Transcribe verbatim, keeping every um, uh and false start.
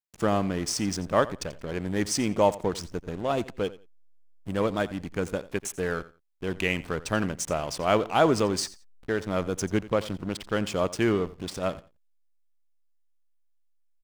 from a seasoned architect, right? I mean, they've seen golf courses that they like, but you know, it might be because that fits their their game for a tournament style. So I, I was always curious. Now, that's a good question for Mister Crenshaw too. Of just uh,